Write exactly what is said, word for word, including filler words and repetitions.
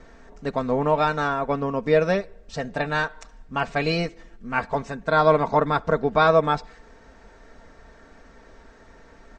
de cuando uno gana o cuando uno pierde, se entrena más feliz, más concentrado, a lo mejor más preocupado, más...